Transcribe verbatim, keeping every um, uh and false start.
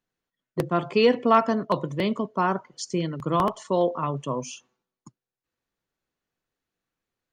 De parkearplakken op it winkelpark steane grôtfol auto's.